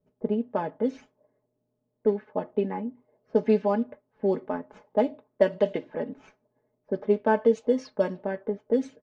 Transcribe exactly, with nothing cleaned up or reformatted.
three part is two forty-nine. So we want four parts, right? That's the difference. So three part is this, one part is this,